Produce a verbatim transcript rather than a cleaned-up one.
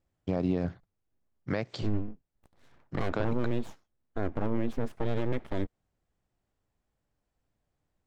Engenharia mec, Hum. Ah, mecânica. provavelmente, ah, provavelmente eu escolheria mecânica.